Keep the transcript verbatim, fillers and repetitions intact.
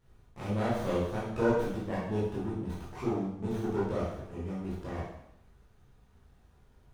And also, thank God you did not live to witness the cruel, miserable death of your youngest daughter.